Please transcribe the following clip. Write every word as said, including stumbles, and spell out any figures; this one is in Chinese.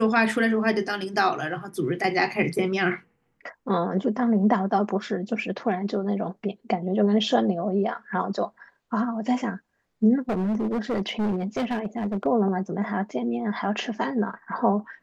说话出来说话就当领导了，然后组织大家开始见面儿。嗯，就当领导倒不是，就是突然就那种变，感觉就跟社牛一样，然后就啊，我在想，嗯，我们不就是群里面介绍一下就够了吗？怎么还要见面，还要吃饭呢？然后